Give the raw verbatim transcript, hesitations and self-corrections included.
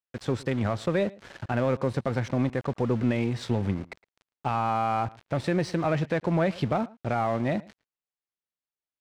jsou stejný hlasově, anebo dokonce pak začnou mít jako podobný slovník. A tam si myslím ale, že to je jako moje chyba, reálně,